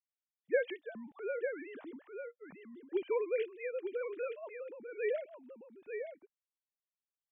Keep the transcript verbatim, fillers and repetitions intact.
Gerçekten bu kadar gerçekten bu kadar önemli. Bu soruların yanıtlarını anlatmamıza yardım.